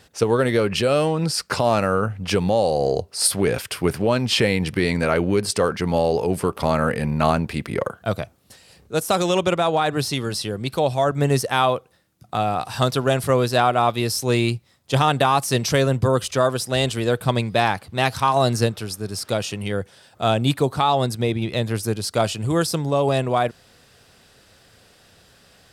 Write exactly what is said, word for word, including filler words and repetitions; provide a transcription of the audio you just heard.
So we're going to go Jones, Connor, Jamal, Swift, with one change being that I would start Jamal over Connor in non-P P R. Okay. Let's talk a little bit about wide receivers here. Mecole Hardman is out. Uh, Hunter Renfrow is out, obviously. Jahan Dotson, Treylon Burks, Jarvis Landry, they're coming back. Mac Hollins enters the discussion here. Uh, Nico Collins maybe enters the discussion. Who are some low-end wide